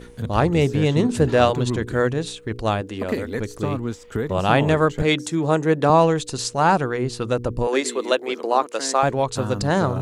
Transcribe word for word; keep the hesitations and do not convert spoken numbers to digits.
I may be an infidel, Mister Curtis, replied the okay, other quickly, but I never paid two hundred dollars to Slattery so that the police would let me block the sidewalks of the town.